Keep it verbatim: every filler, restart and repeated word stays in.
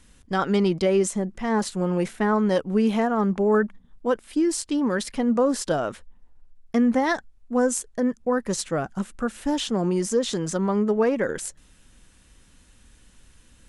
Not many days had passed when we found that we had on board what few steamers can boast of, and that was an orchestra of professional musicians among the waiters.